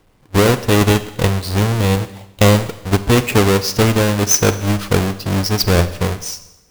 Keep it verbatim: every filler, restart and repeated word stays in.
rotate it and zoom in, and the picture will stay there in the subview for you to use as reference.